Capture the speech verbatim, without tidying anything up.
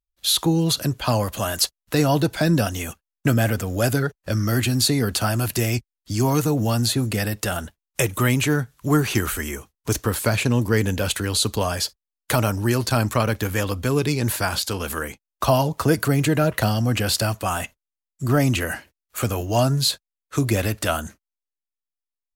Schools and power plants, they all depend on you. No matter the weather, emergency, or time of day, you're the ones who get it done. At Grainger, we're here for you with professional-grade industrial supplies. Count on real-time product availability and fast delivery. Call, click Grainger dot com, or just stop by. Grainger, for the ones who get it done.